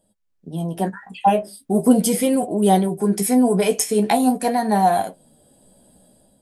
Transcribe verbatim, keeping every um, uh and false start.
يعني كان عندي حياة، وكنت فين ويعني وكنت فين وبقيت فين ايا كان انا.